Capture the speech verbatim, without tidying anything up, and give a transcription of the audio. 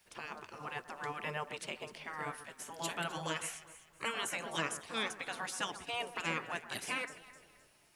time out at the road and it'll be taken care of. It's a little bit of a less, I don't want to say less cost because we're still paying for that with the tax